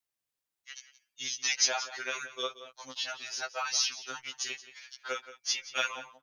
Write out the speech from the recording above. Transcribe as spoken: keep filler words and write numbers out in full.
Il déclare que l'album contient des apparitions d'invités, comme Timbaland,